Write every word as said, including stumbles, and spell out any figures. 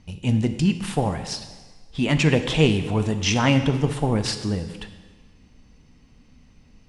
In the deep forest, he entered a cave where the giant of the forest lived.